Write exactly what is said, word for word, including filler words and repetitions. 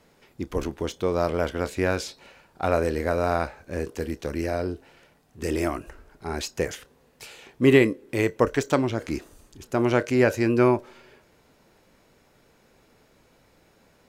Y, por supuesto, dar las gracias a la delegada eh, territorial de León, a Esther. Miren, eh, ¿por qué estamos aquí? Estamos aquí haciendo